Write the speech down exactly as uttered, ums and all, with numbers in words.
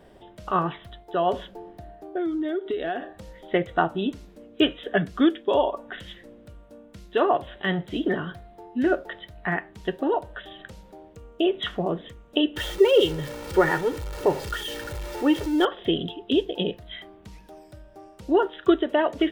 asked Dov. Oh no, dear, said Bubby. It's a good box. Dov and Dina looked at the box. It was a plain brown box with nothing in it. What's good about this